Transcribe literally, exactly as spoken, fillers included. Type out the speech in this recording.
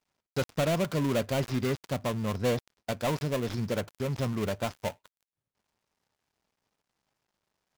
S'esperava que l'huracà girés cap al nord-est a causa de les interaccions amb l'huracà Fox.